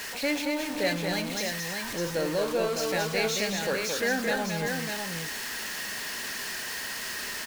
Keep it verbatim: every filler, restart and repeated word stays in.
occasionally been linked with the Logos Foundation for Experimental Music.